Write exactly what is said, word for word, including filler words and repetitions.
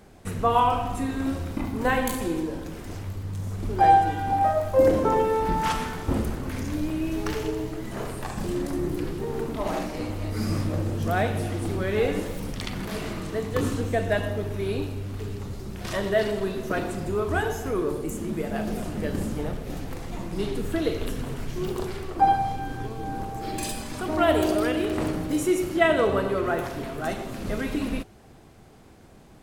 Bar two nineteen. two nineteen. Right? You see where it is? Let's just look at that quickly. And then we'll try to do a run through of this libera because, you know, you need to fill it. So, Franny, you ready? This is piano when you arrive here, right? Everything